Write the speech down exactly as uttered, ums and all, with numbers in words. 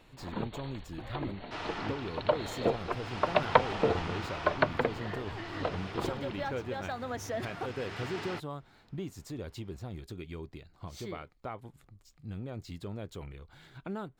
质跟中离子，它们都有类似这样的特性。当然还有一个很微小的物理特性，就我们不上物理课就不要上那么深。对对，可是就是说，粒子治疗基本上有这个优点，哈，就把大部分能量集中在肿瘤啊。那